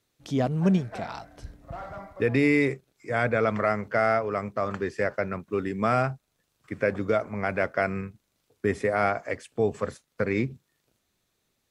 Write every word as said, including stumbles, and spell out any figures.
kian meningkat. Jadi ya dalam rangka ulang tahun B C A ke enam puluh lima, kita juga mengadakan B C A Expo Versary